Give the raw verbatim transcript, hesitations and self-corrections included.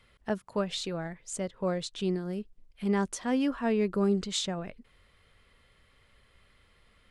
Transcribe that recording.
"Of course you are," said Horace genially, "and I'll tell you how you're going to show it."